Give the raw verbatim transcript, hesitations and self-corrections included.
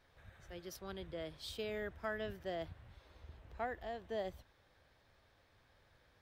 So I just wanted to share part of the part of the